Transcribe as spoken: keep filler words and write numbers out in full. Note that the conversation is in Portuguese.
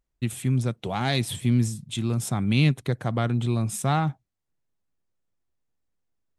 de filmes atuais, filmes de lançamento que acabaram de lançar.